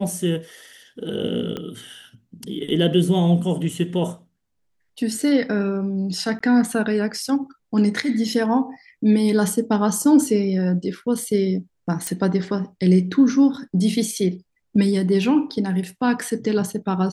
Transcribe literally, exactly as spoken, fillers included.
c'est, euh, il a besoin encore du support. Tu sais, euh, chacun a sa réaction. On est très différents, mais la séparation, c'est euh, des fois, c'est, enfin, c'est pas des fois, elle est toujours difficile. Mais il y a des gens qui n'arrivent pas à accepter la séparation